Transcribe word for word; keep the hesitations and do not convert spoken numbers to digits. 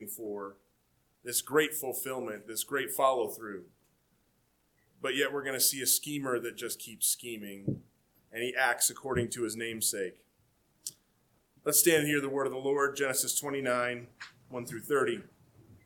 for this great fulfillment, this great follow-through. But yet we're going to see a schemer that just keeps scheming, and he acts according to his namesake. Let's stand and hear the word of the Lord, Genesis twenty-nine, one through thirty.